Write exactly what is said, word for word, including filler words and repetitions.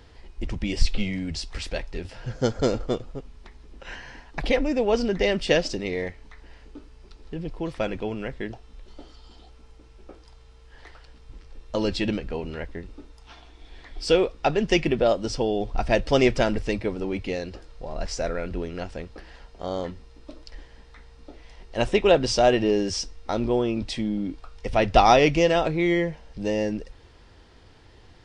it would be a skewed perspective. I can't believe there wasn't a damn chest in here. It'd have been cool to find a golden record. A legitimate golden record. So, I've been thinking about this whole... I've had plenty of time to think over the weekend while I sat around doing nothing. Um, and I think what I've decided is I'm going to... If I die again out here, then